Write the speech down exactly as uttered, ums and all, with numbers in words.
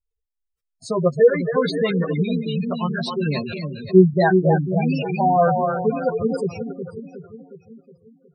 So the very first thing that we need to understand is that when we are in a position